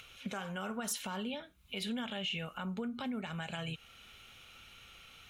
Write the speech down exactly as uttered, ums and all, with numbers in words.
del Nord Westfàlia és una regió amb un panorama religiós